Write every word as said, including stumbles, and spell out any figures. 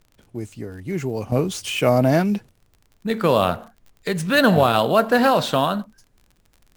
with your usual host, Sean and... Nicola. It's been a while. What the hell, Sean?